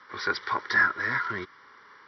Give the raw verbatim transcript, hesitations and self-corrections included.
What's that's popped out there?